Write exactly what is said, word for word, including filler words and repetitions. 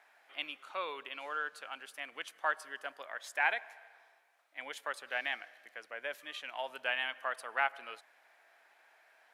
any code in order to understand which parts of your template are static and which parts are dynamic, because by definition, all the dynamic parts are wrapped in those.